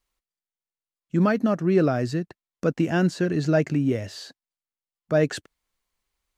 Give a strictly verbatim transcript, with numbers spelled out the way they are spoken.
You might not realize it, but the answer is likely yes. By exp-